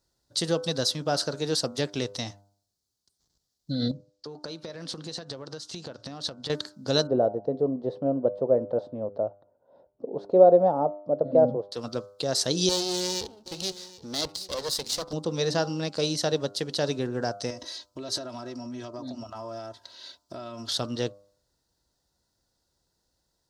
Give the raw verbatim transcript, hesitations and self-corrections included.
बच्चे जो अपनी दसवीं पास करके जो सब्जेक्ट लेते हैं, हम्म तो कई पेरेंट्स उनके साथ ज़बरदस्ती करते हैं और सब्जेक्ट गलत दिला देते हैं जो जिसमें उन बच्चों का इंटरेस्ट नहीं होता। तो उसके बारे में आप मतलब क्या हम्म सोचते हो, मतलब क्या सही है ये? क्योंकि मैं एज अ शिक्षक हूँ तो मेरे साथ में कई सारे बच्चे बेचारे गिड़गिड़ाते हैं, बोला सर हमारे मम्मी पापा को हम्म मनाओ यार, सब्जेक्ट